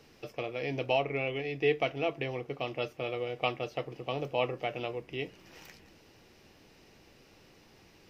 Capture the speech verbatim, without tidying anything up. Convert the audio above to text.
கலரில் இந்த பார்டர் இதே பேட்டர்னில் அப்படியே உங்களுக்கு கான்ட்ராஸ்ட் கலரில் கான்ட்ராஸ்ட்டாக கொடுத்துருப்பாங்க இந்த பார்டர் பேட்டர்னை ஒட்டியே.